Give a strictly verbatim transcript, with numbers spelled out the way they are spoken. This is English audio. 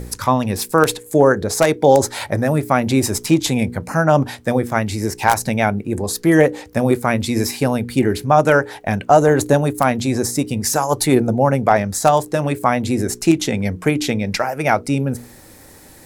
calling his first four disciples, and then we find Jesus teaching in Capernaum, then we find Jesus casting out an evil spirit, then we find Jesus healing Peter's mother and others, then we find Jesus seeking solitude in the morning by himself, then we find Jesus teaching and preaching and driving out demons.